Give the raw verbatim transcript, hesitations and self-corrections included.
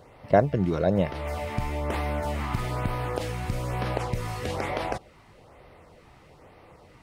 kan penjualannya.